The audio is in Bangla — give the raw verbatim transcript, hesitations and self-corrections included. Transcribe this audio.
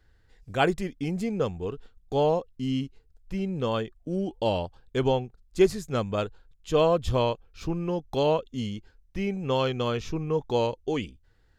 গাড়িটির ইঞ্জিন নম্বর কই তিন নয় উঅ এবং চেসিস নম্বর চঝ শূন্য কই তিন নয় নয় শূন্য কঐ